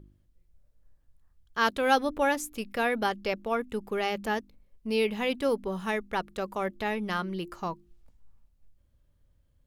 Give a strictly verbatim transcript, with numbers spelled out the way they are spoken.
আঁতৰাব পৰা ষ্টিকাৰ বা টেপৰ টুকুৰা এটাত নিৰ্ধাৰিত উপহাৰ প্ৰাপ্তকৰ্তাৰ নাম লিখক।